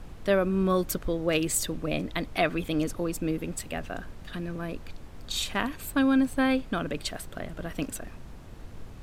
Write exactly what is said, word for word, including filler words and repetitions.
there are multiple ways to win, and everything is always moving together. Kind of like chess, I want to say. Not a big chess player, but I think so.